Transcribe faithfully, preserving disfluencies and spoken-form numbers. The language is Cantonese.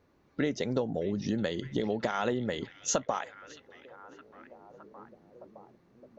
俾你整到冇魚味，亦冇咖喱味，失敗。